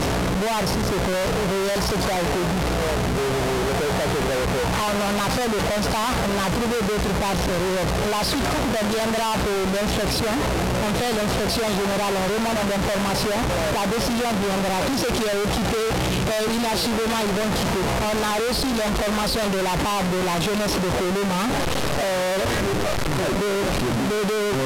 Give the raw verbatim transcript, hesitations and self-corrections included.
do Arcicité réel sexualité. On a fait le constat, on a trouvé d'autres parcelles. La suite deviendra pour l'inspection. On fait l'inspection générale, on remonte d'informations. La décision viendra. Tout ce qui est occupé, euh, inarchivement, ils vont quitter. On a reçu l'information de la part de la jeunesse de Coloma. Euh, de, de, de,